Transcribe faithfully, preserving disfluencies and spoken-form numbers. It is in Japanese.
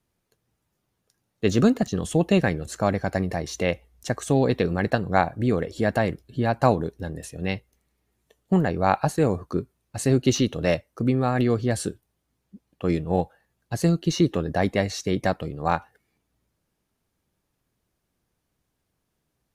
で、自分たちの想定外の使われ方に対して着想を得て生まれたのがビオレヒアタオルなんですよね。本来は汗を拭く汗拭きシートで首周りを冷やすというのを汗拭きシートで代替していたというのは、